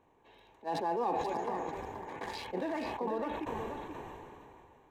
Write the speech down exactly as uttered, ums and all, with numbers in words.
trasladó a Puerto. Entonces hay como dos tipos.